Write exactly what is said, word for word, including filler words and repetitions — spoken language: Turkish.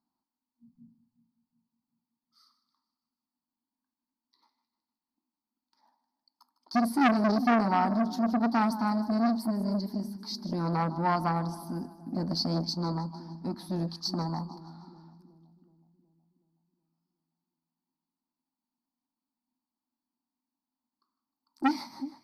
Kesin zencefil de vardır. Çünkü bu tarz tariflerin hepsini zencefil sıkıştırıyorlar. Boğaz ağrısı ya da şey için olan, öksürük için olan.